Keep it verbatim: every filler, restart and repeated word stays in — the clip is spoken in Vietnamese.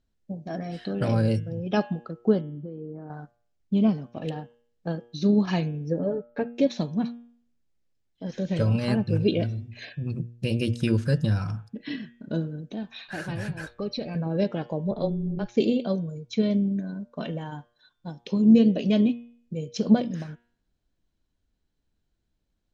Dạo này tôi lại Rồi. mới đọc một cái quyển về ờ, như này là gọi là ờ, du hành giữa các kiếp sống à. Ờ, tôi thấy Trời, nó khá nghe là thú vị đấy. nghe nghe chiều phết nhờ. Ừ, tức là đại khái là câu chuyện là nói về là có một ông bác sĩ, ông ấy chuyên ờ, gọi là ờ, thôi miên bệnh nhân ấy để chữa bệnh bằng